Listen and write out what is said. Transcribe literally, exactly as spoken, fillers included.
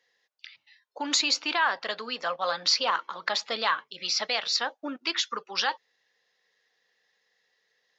Consistirà a traduir del valencià al castellà i viceversa un text proposat